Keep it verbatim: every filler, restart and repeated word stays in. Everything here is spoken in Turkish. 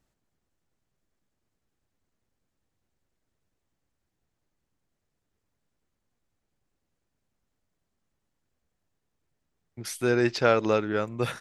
Mustafa'yı çağırdılar bir anda.